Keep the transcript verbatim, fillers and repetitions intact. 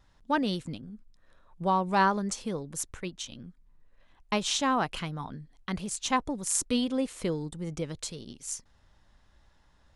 One evening, while Rowland Hill was preaching, a shower came on, and his chapel was speedily filled with devotees.